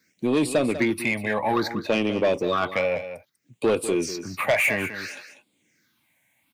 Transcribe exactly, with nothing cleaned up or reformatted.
at least on the B team, we were always complaining about the lack of blitzes and pressure.